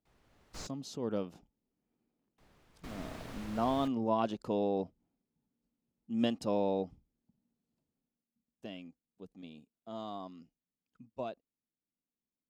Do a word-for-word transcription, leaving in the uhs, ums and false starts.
some sort of uh, non-logical mental thing with me. Um, but